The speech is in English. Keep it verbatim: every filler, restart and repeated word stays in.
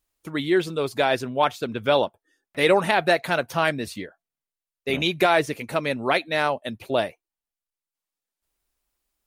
three years in those guys and watch them develop. They don't have that kind of time this year. They no. need guys that can come in right now and play.